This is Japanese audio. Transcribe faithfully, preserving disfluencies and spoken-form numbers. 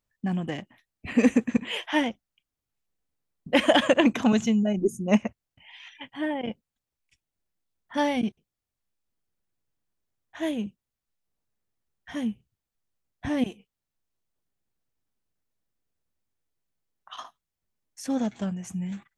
なので、はい。かもしれないですね。はい。はい。はい。はい。はい。あ、そうだったんですね。